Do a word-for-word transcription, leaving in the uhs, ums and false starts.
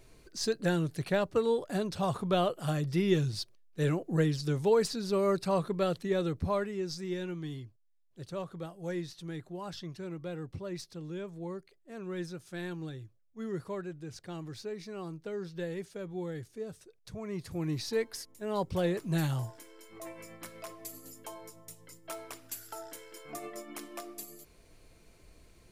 sit down at the Capitol and talk about ideas. They don't raise their voices or talk about the other party as the enemy. They talk about ways to make Washington a better place to live, work, and raise a family. We recorded this conversation on Thursday, February fifth, twenty twenty-six, and I'll play it now.